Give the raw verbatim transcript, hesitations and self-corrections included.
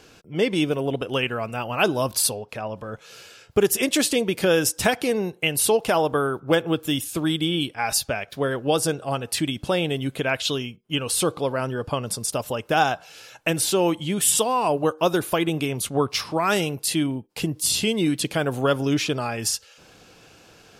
maybe even a little bit later on that one. I loved Soul Calibur. But it's interesting because Tekken and Soul Calibur went with the three D aspect where it wasn't on a two D plane and you could actually, you know, circle around your opponents and stuff like that. And so you saw where other fighting games were trying to continue to kind of revolutionize